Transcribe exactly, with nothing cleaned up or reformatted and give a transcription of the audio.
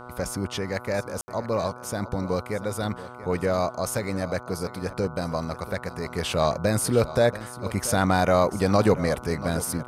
feszültségeket. Ezt abból a szempontból kérdezem, hogy a, a szegényebbek között ugye többen vannak a feketék és a benszülöttek, akik számára ugye nagyobb mértékben szűk